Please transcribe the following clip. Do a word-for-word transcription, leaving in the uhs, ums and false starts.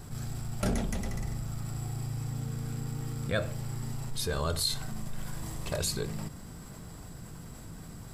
Yep. So let's test it.